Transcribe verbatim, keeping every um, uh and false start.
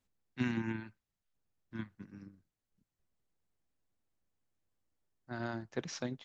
Hum, hum, hum. Ah, interessante.